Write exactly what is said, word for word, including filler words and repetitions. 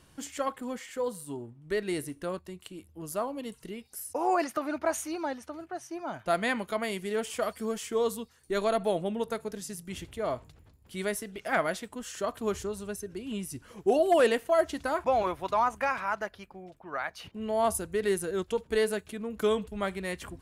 Choque rochoso. Beleza, então eu tenho que usar o Omnitrix. Oh, eles estão vindo pra cima, eles estão vindo pra cima. Tá mesmo? Calma aí, virei o choque rochoso. E agora, bom, vamos lutar contra esses bichos aqui, ó. Que vai ser bem... Ah, eu acho que com o choque rochoso vai ser bem easy. Oh, ele é forte, tá? Bom, eu vou dar umas garradas aqui com, com o Rat. Nossa, beleza. Eu tô preso aqui num campo magnético